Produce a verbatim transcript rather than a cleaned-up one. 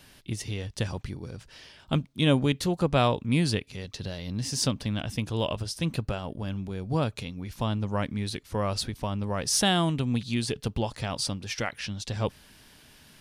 is here to help you with. Um, you know, we talk about music here today, and this is something that I think a lot of us think about when we're working. We find the right music for us, we find the right sound, and we use it to block out some distractions to help